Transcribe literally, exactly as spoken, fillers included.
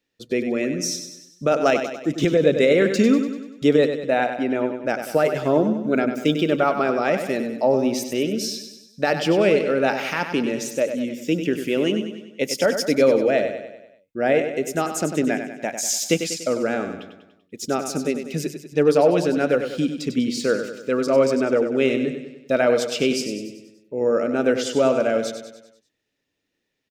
big wins, but like give it a day or two, give it that, you know, that flight home when I'm thinking about my life and all of these things, that joy or that happiness that you think you're feeling, it starts to go away, right? It's not something that, that sticks around. It's not something, because there was always another heat to be surfed. There was always another win that I was chasing or another swell that I was